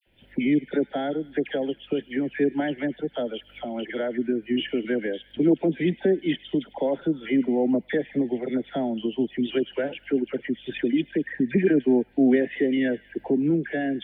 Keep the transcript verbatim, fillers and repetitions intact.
seguir tratar daquelas pessoas que deviam ser mais bem tratadas, que são as grávidas e os seus bebés. Do meu ponto de vista, isto decorre devido a uma péssima governação dos últimos oito anos pelo Partido Socialista, que degradou o I S N S como nunca antes